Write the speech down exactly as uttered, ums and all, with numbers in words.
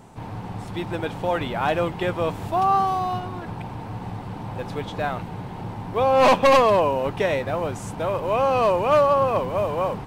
Speed limit forty. I don't give a fuck. Let's switch down. Whoa! Okay, that was no. Whoa! Whoa! Whoa! Whoa! Whoa!